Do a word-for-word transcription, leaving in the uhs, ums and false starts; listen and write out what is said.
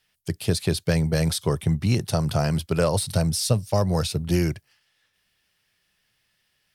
the Kiss Kiss Bang Bang score can be at sometimes, but also times some far more subdued.